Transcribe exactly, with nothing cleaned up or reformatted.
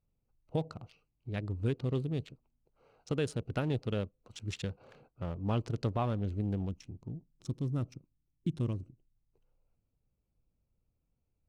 Pokaż, jak wy to rozumiecie. Zadaj sobie pytanie, które oczywiście maltretowałem już w innym odcinku. Co to znaczy? I to rozwij.